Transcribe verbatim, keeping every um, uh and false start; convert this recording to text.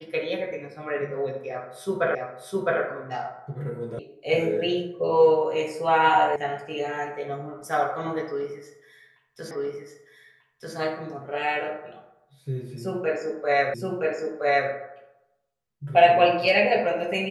Quería que tenga un sombrerito volteado. Súper, súper recomendado. Súper recomendado. Es rico, es suave, está hostigante, no es un sabor como que tú dices. Tú, tú dices, tú sabes como raro. No. Sí, sí. Súper, súper, súper, súper. Para cualquiera que de pronto esté